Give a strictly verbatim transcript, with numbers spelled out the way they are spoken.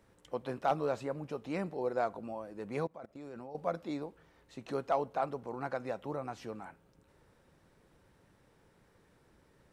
ostentando de hacía mucho tiempo, ¿verdad? Como de viejo partido y de nuevo partido, Siquio está optando por una candidatura nacional.